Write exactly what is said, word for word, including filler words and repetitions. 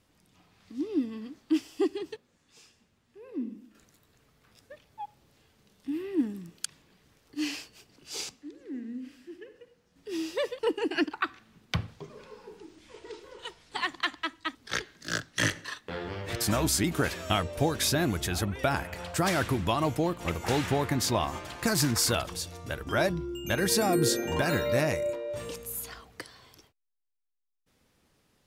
Mm. mm. Mm. Mm. It's no secret, our pork sandwiches are back. Try our Cubano pork or the pulled pork and slaw. Cousin subs. Better bread, better subs, better day.